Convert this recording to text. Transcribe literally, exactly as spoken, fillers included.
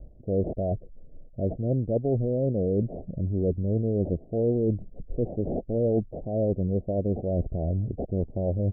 Greystock, as none double her own age, and who had known her as a forward, capricious, spoiled child in her father's lifetime, would still call her.